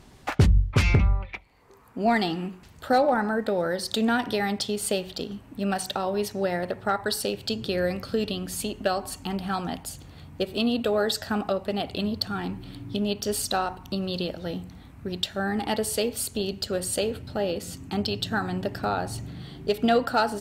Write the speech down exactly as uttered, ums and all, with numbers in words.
Warning: Pro Armor doors do not guarantee safety. You must always wear the proper safety gear, including seat belts and helmets. If any doors come open at any time, you need to stop immediately. Return at a safe speed to a safe place and determine the cause. If no cause is